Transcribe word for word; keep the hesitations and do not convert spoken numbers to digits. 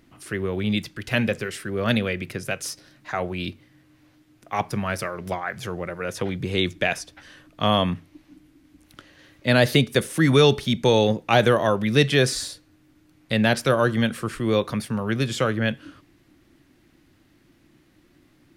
free will. We need to pretend that there's free will anyway, because that's how we optimize our lives or whatever. That's how we behave best. Um, and I think the free will people either are religious, and that's their argument for free will. It comes from a religious argument,